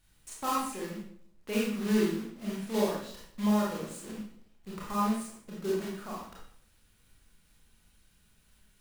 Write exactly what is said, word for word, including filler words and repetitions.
Sponsored, they grew and flourished marvelously. The promise of goodly crop.